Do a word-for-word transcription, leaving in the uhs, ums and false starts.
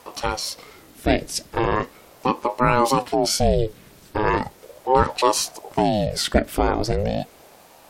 the test that, uh, that the browser can see uh, not just the script files in there,